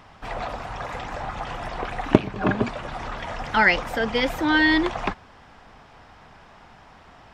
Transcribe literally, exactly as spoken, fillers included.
All right, so this one